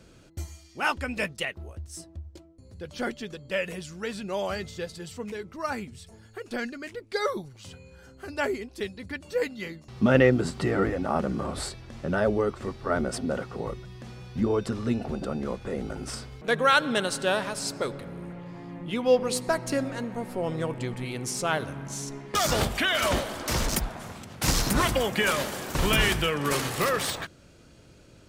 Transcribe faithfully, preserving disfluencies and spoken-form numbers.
Welcome to Deadwoods. The Church of the Dead has risen our ancestors from their graves and turned them into ghouls, and they intend to continue. My name is Darian Atomos, and I work for Primus Medicorp. You're delinquent on your payments. The Grand Minister has spoken. You will respect him and perform your duty in silence. Double kill! Triple kill! Played the reverse.